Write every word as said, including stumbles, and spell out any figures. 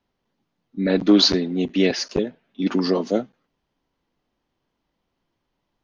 Meduzy niebieskie i różowe?